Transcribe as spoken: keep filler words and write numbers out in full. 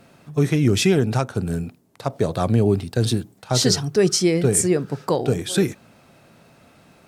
OK， 有些人他可能他表达没有问题，但是他市场对接资源不够，对，所以